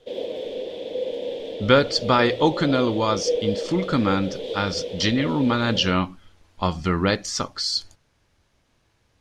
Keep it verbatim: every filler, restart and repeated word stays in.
But by O'Connell was in full command as general manager of the Red Sox.